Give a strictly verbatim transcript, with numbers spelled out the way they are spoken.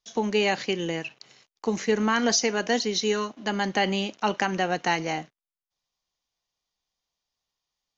respongué a Hitler, confirmant la seva decisió de mantenir el camp de batalla.